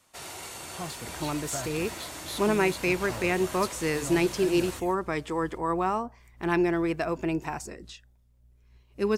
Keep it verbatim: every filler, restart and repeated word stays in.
Columbus State. One of my favorite banned books is nineteen eighty-four by George Orwell, and I'm going to read the opening passage. It was